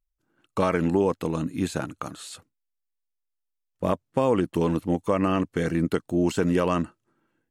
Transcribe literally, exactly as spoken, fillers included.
Kaarin Luotolan isän kanssa. Pappa oli tuonut mukanaan perintökuusenjalan,